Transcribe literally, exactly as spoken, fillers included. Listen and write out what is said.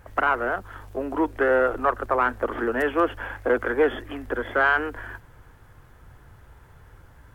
Prada, un grup de nord-catalans de rossellonesos, eh, cregués interessant